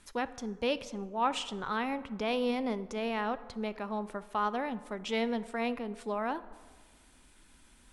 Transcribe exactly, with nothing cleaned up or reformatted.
Swept and baked and washed and ironed day in and day out to make a home for Father and for Jim and Frank and Flora.